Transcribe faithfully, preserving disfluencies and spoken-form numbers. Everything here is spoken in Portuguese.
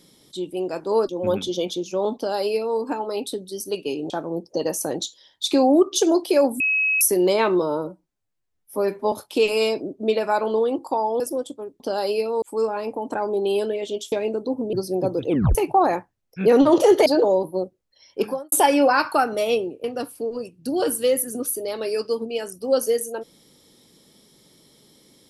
de Vingador, de um uhum. monte de gente junta, aí eu realmente desliguei, não achava muito interessante. Acho que o último que eu vi no cinema foi porque me levaram num encontro, tipo, aí eu fui lá encontrar o menino e a gente ainda dormiu dos Vingadores. Eu não sei qual é. Eu não tentei de novo. E quando saiu Aquaman, ainda fui duas vezes no cinema e eu dormi as duas vezes na